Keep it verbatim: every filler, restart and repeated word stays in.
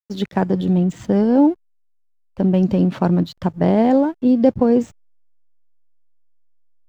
de cada dimensão, também tem em forma de tabela e depois